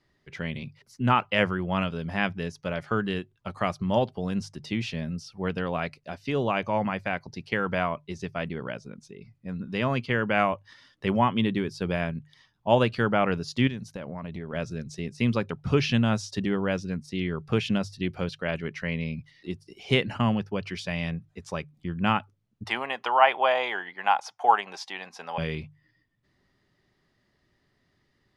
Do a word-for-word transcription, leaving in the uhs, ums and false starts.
training. It's not every one of them have this, but I've heard it across multiple institutions where they're like, I feel like all my faculty care about is if I do a residency. And they only care about, they want me to do it so bad. All they care about are the students that want to do a residency. It seems like they're pushing us to do a residency or pushing us to do postgraduate training. It's hitting home with what you're saying. It's like you're not doing it the right way, or you're not supporting the students in the way